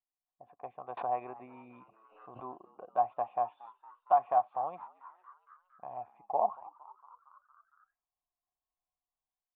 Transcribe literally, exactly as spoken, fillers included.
essa questão dessa regra de, do, das taxa, taxações é, ficou